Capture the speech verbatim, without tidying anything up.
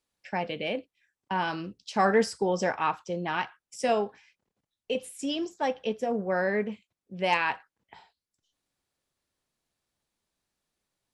credited. Um, charter schools are often not. So it seems like it's a word that